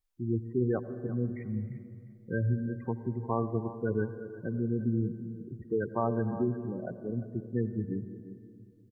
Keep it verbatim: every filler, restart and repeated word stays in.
üyesiyle yaptıklarını düşünüyorum. E, hem de çok kötü fazlalıkları, hem de ne bileyim işte bazen değişmeyenlerin tekne gibi